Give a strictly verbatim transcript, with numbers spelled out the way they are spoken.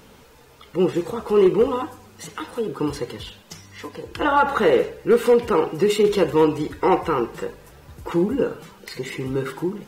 Bon, je crois qu'on est bon là. C'est incroyable comment ça cache. Choqué. Alors après, le fond de teint de chez Kat Von D en teinte cool. Parce que je suis une meuf cool.